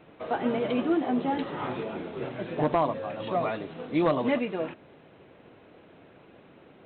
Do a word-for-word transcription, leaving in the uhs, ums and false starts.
فإن يعيدون أم جاز؟ مطالب هذا أبو علي. إي والله. نبي دور.